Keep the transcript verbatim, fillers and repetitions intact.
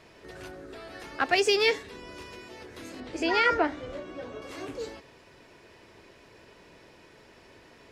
Apa isinya? Isinya apa?